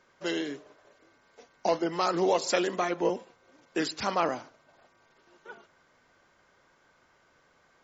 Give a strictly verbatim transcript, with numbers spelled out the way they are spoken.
The, of the man who was selling Bible is Tamara.